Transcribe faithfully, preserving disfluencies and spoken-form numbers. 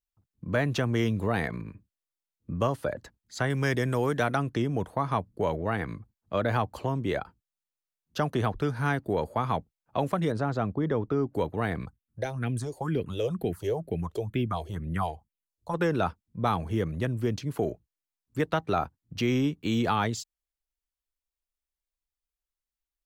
Benjamin Graham. Buffett say mê đến nỗi đã đăng ký một khóa học của Graham ở Đại học Columbia. Trong kỳ học thứ hai của khóa học, ông phát hiện ra rằng quỹ đầu tư của Graham đang nắm giữ khối lượng lớn cổ phiếu của một công ty bảo hiểm nhỏ, có tên là Bảo hiểm Nhân viên Chính phủ, viết tắt là G E I.